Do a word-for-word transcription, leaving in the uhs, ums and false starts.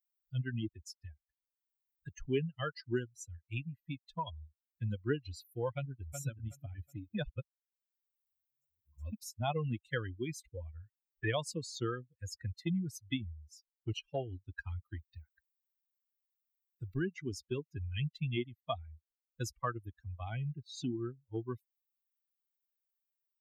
underneath its deck. The twin arch ribs are eighty feet tall, and the bridge is four hundred seventy-five feet. Pumps not only carry wastewater, they also serve as continuous beams which hold the concrete deck. The bridge was built in nineteen eighty-five as part of the combined sewer over